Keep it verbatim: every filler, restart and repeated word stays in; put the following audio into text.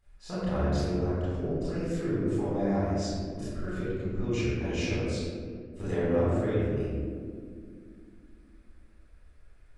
Sometimes I will act the whole play through before my eyes, with perfect composure and assurance, for they are not afraid of me.